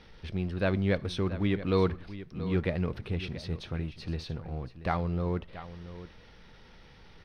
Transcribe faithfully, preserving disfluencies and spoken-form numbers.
Which means with every new episode we upload, you'll get a notification to say it's ready to listen or download.